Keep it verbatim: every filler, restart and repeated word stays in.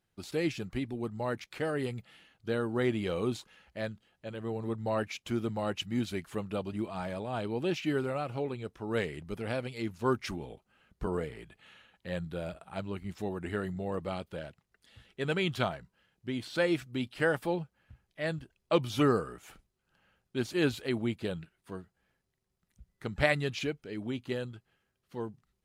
the station, people would march carrying their radios, and, and everyone would march to the march music from W I L I. Well, this year they're not holding a parade, but they're having a virtual parade, and uh, I'm looking forward to hearing more about that. In the meantime, be safe, be careful, and observe. This is a weekend for companionship, a weekend for